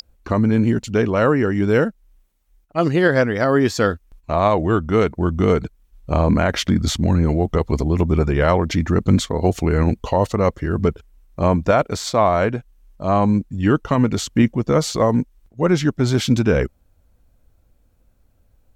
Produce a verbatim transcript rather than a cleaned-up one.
coming in here today. Larry, are you there? I'm here, Henry. How are you, sir? Ah, we're good. We're good. Um, actually, this morning I woke up with a little bit of the allergy dripping, so hopefully I don't cough it up here. But um, that aside, um, you're coming to speak with us. Um, what is your position today?